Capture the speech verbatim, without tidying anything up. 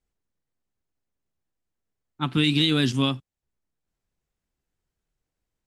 Un peu aigri, ouais, je vois.